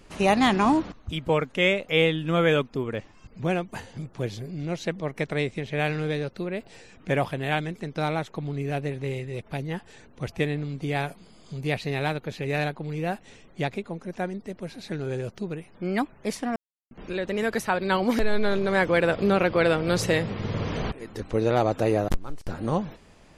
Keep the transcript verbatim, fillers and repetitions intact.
Diana, ¿no? ¿Y por qué el nueve de octubre? Bueno, pues no sé por qué tradición será el nueve de octubre, pero generalmente en todas las comunidades de, de España pues tienen un día un día señalado que es el Día de la Comunidad, y aquí concretamente pues es el nueve de octubre. No, eso no lo he tenido que saber en algún momento, pero no, no me acuerdo, no recuerdo, no sé. Después de la batalla de Almanza, ¿no?